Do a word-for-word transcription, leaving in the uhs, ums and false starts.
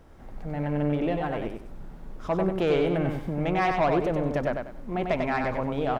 ทำไมมันมีเรื่องอะไรอีกเขาเป็นเกย์มันไม่ง่ายพอที่จะมึงจะแบบไม่แต่งงานกับคนนี้เหรอ